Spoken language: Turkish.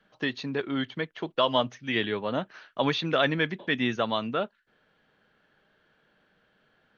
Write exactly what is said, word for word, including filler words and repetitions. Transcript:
hafta içinde öğütmek çok daha mantıklı geliyor bana. Ama şimdi anime bitmediği zaman da